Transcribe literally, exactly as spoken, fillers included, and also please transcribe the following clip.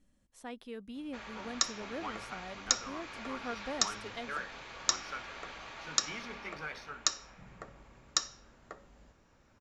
Psyche obediently went to the riverside, prepared to do her best to exit. So these are things that I started